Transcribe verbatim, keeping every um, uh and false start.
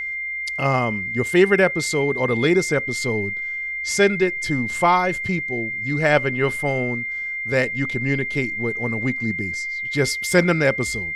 um, your favorite episode or the latest episode, send it to five people you have in your phone that you communicate with on a weekly basis. Just send them the episode.